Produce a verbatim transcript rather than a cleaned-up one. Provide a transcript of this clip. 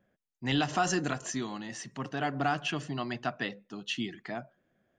Nella fase drazione si porterà il braccio fino a metà petto, circa.